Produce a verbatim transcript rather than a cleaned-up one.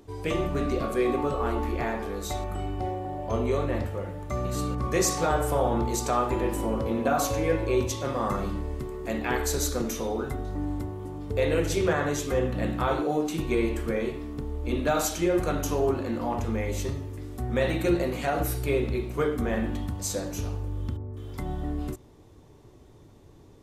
ping with the available I P address on your network. This platform is targeted for industrial H M I and access control, energy management and IoT gateway, industrial control and automation, medical and healthcare equipment, et cetera.